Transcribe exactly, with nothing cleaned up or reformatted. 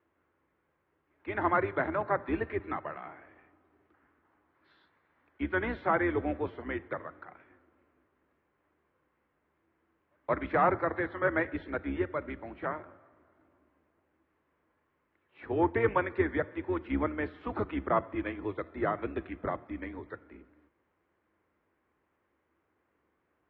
कि हमारी बहनों का दिल कितना बड़ा है, इतने सारे लोगों को समेट कर रखा है। और विचार करते समय मैं इस नतीजे पर भी पहुंचा, छोटे मन के व्यक्ति को जीवन में सुख की प्राप्ति नहीं हो सकती, आनंद की प्राप्ति नहीं हो सकती।